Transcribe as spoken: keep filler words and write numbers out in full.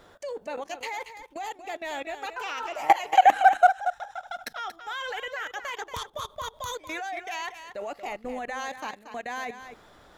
จูบแบบว่ากระแทกแว่นกันเนี่ยเนี่ยหน้ากากกระแทกขำมากเลยนะหน้ากระแทกกันปอกปอกปอกปอกอย่างนี้เลยแกแต่ว่าแขนนัวได้ขานัวได้